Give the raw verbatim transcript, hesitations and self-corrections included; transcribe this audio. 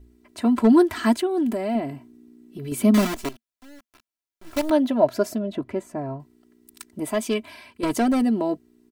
전 봄은 다 좋은데 이 미세먼지 그것만 좀 없었으면 좋겠어요. 근데 사실 예전에는 뭐